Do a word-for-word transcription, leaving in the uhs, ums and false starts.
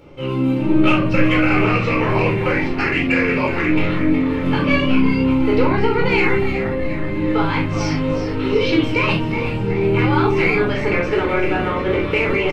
I'm taking that house over whole place any day of the week. Okay, the door's over there. But you should stay. How else are your listeners going to learn about all the nefarious